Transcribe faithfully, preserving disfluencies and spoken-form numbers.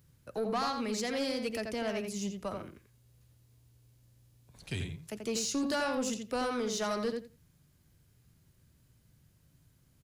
au bar, mais jamais des cocktails avec du jus de pomme. OK. Fait que tes shooters au jus de pomme, j'en doute